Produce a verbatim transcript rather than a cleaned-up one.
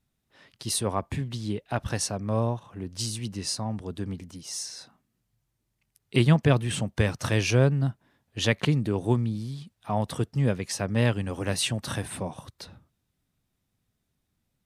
qui sera publié après sa mort le dix-huit décembre deux mille dix. Ayant perdu son père très jeune, Jacqueline de Romilly a entretenu avec sa mère une relation très forte.